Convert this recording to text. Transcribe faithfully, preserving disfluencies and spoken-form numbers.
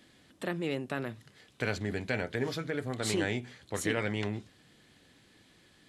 Tras mi ventana. Tras mi ventana. Tenemos el teléfono también sí, ahí, porque sí. era también un...